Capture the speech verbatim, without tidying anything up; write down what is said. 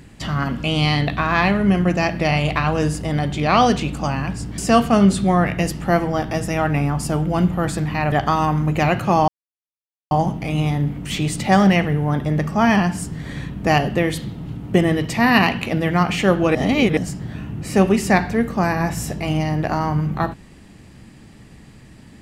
time. And I remember that day I was in a geology class. Cell phones weren't as prevalent as they are now, so one person had a, um we got a call, and she's telling everyone in the class that there's been an attack and they're not sure what it is. So we sat through class, and um our